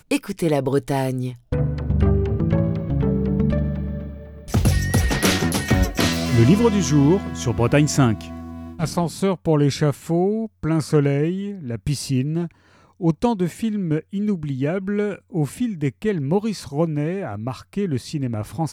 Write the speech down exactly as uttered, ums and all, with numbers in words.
Écoutez la Bretagne. Le livre du jour sur Bretagne cinq. Ascenseur pour l'échafaud, plein soleil, la piscine, autant de films inoubliables au fil desquels Maurice Ronet a marqué le cinéma français.